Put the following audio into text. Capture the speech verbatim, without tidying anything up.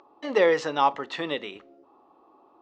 When there is an opportunity,